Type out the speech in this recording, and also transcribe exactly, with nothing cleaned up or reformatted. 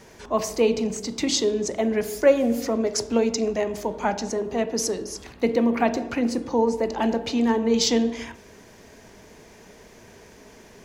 of state institutions and refrain from exploiting them for partisan purposes. The democratic principles that underpin our nation